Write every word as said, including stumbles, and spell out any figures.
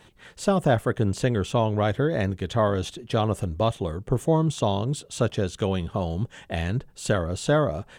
South African singer-songwriter and guitarist Jonathan Butler performs songs such as Going Home and Sarah Sarah